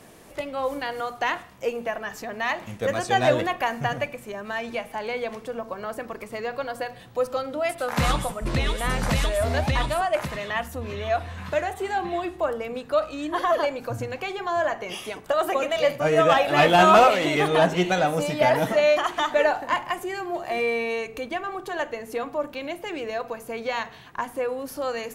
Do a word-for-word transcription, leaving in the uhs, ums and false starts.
Tengo una nota internacional. internacional. Se trata de una cantante que se llama Iggy Azalea, ya muchos lo conocen porque se dio a conocer pues con duetos, ¿no? Como Nicki Minaj, entre otras. Acaba de estrenar su video, pero ha sido muy polémico, y no polémico, sino que ha llamado la atención. Estamos aquí en el estudio bailando. Bailando y nos quitan la música, sí, ya ¿no? sé, pero ha, ha sido eh, que llama mucho la atención porque en este video pues ella hace uso de